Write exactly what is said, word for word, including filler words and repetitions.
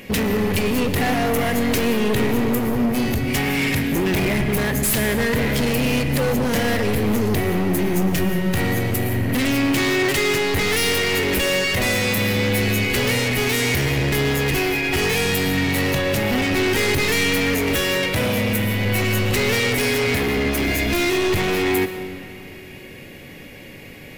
Budi kawan biru, melihat maksanan kita merindu.